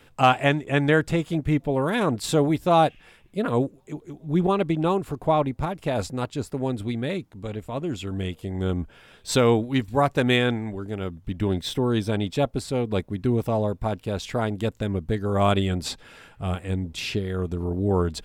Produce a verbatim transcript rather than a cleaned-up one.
uh, and, and they're taking people around. So we thought, you know, we want to be known for quality podcasts, not just the ones we make, but if others are making them. So we've brought them in. We're going to be doing stories on each episode like we do with all our podcasts, try and get them a bigger audience uh, and share the rewards.